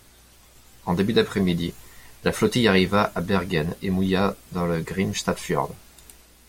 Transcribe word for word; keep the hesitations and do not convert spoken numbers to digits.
En début d'après-midi, la flottille arriva à Bergen et mouilla dans le Grimstadfjord.